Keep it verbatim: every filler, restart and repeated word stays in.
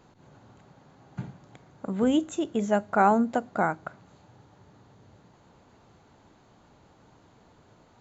выйти из аккаунта как